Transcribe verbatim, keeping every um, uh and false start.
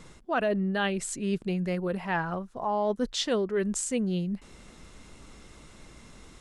What a nice evening they would have, all the children singing.